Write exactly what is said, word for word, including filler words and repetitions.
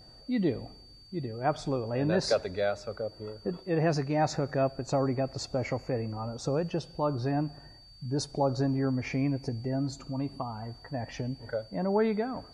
You do. You do, absolutely. And, and that's this, got the gas hookup here? It, it has a gas hookup. It's already got the special fitting on it. So it just plugs in. This plugs into your machine. It's a D I N S twenty-five connection. Okay. And away you go.